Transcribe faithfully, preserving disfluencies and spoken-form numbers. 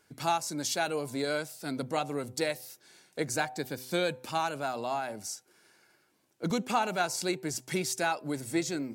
pass in the shadow of the earth, and the brother of death exacteth a third part of our lives. A good part of our sleep is pieced out with vision